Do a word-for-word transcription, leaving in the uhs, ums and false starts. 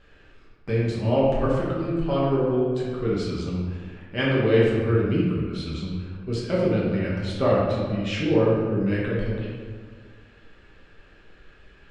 Things all perfectly tolerable to criticism, and the way for her to meet criticism was evidently at the start to be sure her makeup had